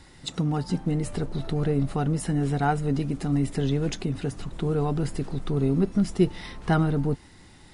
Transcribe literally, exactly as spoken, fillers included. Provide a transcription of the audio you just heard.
Pomoćnik ministra kulture i informisanja za razvoj digitalne istraživačke infrastrukture u oblasti kulture i umetnosti, Tamara Budić.